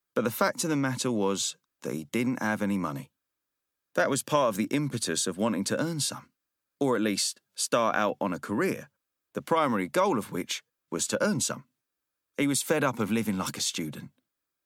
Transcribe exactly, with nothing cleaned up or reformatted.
But the fact of the matter was that he didn't have any money. That was part of the impetus of wanting to earn some, or at least start out on a career, the primary goal of which was to earn some. He was fed up of living like a student.